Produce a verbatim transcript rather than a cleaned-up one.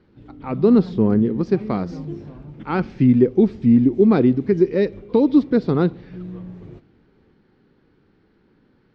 A dona Sônia, você faz a filha, o filho, o marido, quer dizer, é, todos os personagens...